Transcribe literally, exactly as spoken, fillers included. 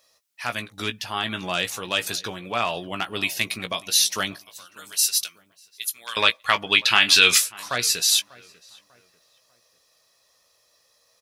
having a good time in life or life is going well, we're not really thinking about the strength of our nervous system. It's more like probably times of crisis.